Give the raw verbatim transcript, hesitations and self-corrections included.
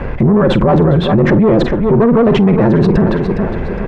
Ignore it, surprise arose, and then Tribute asked, we're going to let you make the hazardous attempt.